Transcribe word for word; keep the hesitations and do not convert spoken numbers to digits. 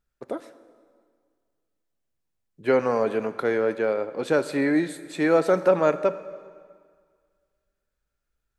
¿Cartagena? Yo no, yo nunca iba allá. O sea, sí, vis- sí iba a Santa Marta.